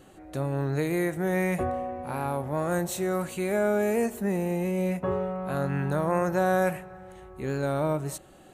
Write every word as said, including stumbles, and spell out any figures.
Don't leave me, I want you here with me. I know that your love is